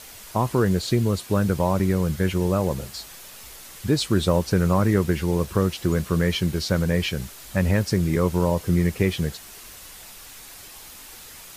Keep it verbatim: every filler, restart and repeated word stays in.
offering a seamless blend of audio and visual elements. This results in an audiovisual approach to information dissemination, enhancing the overall communication experience.